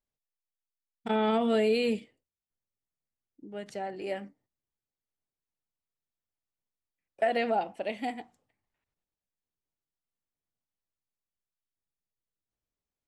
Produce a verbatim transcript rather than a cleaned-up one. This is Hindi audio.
हाँ वही। बचा लिया। अरे बाप रे।